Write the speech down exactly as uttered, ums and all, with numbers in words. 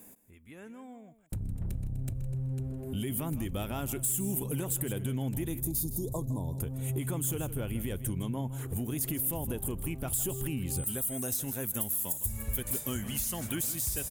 Eh bien non. Les vannes des barrages s'ouvrent lorsque la demande d'électricité augmente. Et comme cela peut arriver à tout moment, vous risquez fort d'être pris par surprise. La Fondation Rêve d'enfant. Faites le un huit cents deux six sept